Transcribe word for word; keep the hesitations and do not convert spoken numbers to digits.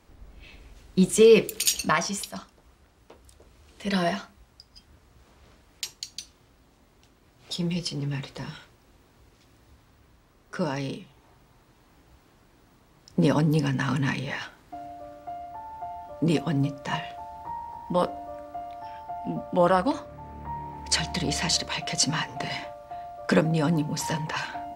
이 집 맛있어. 들어요. 김혜진이 말이다. 그 아이 네 언니가 낳은 아이야. 네 언니 딸. 뭐, 뭐라고? 절대로 이 사실이 밝혀지면 안 돼. 그럼 네 언니 못 산다.